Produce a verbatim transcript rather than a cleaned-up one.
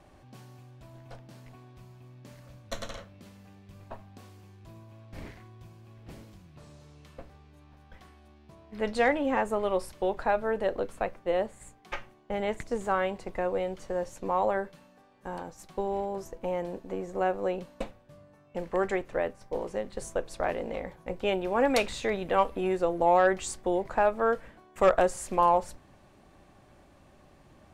The Journey has a little spool cover that looks like this, and it's designed to go into the smaller uh, spools and these lovely embroidery thread spools. It just slips right in there. Again, you want to make sure you don't use a large spool cover for a small spool.